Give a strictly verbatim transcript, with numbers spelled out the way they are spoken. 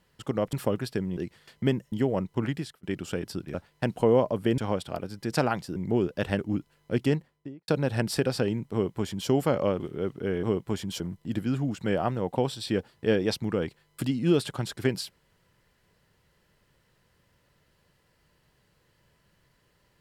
skulle den op til en folkestemning, ikke? Men jorden politisk, det du sagde tidligere, han prøver at vende til højesteret, og det, det tager lang tid imod, at han er ud. Og igen, det er ikke sådan, at han sætter sig ind på, på sin sofa og øh, øh, på, på sin søm i Det Hvide Hus med armene over korset og siger, øh, jeg smutter ikke. Fordi i yderste konsekvens